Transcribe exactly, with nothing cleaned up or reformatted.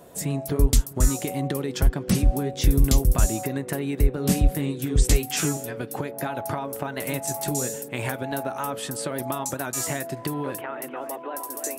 seen through. When you get indoor, they try to compete with you. Nobody gonna tell you they believe in you. Stay true, never quit. Got a problem, find the answer to it. Ain't have another option, sorry mom, but I just had to do it. Counting all my blessings.